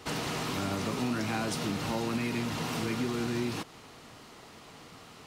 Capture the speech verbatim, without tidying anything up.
Uh, the owner has been pollinating regularly.